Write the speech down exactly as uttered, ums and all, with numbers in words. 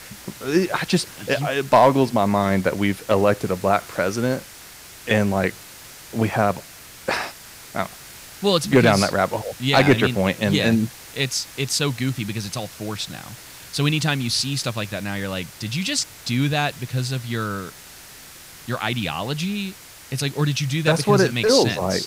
I just it, it boggles my mind that we've elected a black president, and like we have. I don't, well, it's go because, down that rabbit hole. Yeah, I get I your mean, point, and, yeah, and it's it's so goofy because it's all forced now. So anytime you see stuff like that now, you're like, did you just do that because of your your ideology? It's like, or did you do that That's because what it, it makes feels sense? Like.